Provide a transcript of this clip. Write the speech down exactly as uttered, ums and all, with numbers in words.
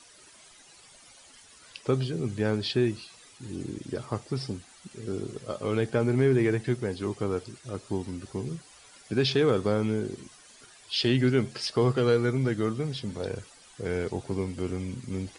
Tabii canım, yani şey, e, ya haklısın. E, Örneklendirmeye bile gerek yok bence, o kadar haklı olduğum bir konu. Bir de şey var, ben hani şeyi görüyorum, psikolog adaylarını da gördüğüm için bayağı e, okuduğum bölümün